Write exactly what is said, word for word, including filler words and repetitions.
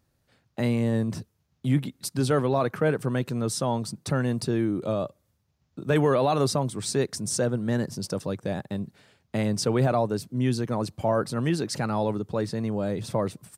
and you deserve a lot of credit for making those songs turn into. Uh, they were a lot of those songs were six and seven minutes and stuff like that, and and so we had all this music and all these parts, and our music's kind of all over the place anyway, as far as